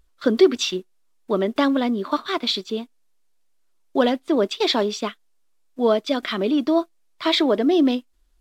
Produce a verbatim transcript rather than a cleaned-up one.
很对不起，我们耽误了你画画的时间。我来自我介绍一下，我叫卡梅利多，她是我的妹妹。